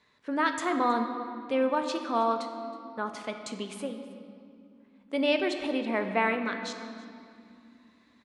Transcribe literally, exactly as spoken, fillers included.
From that time on, they were what she called not fit to be seen. The neighbours pitied her very much.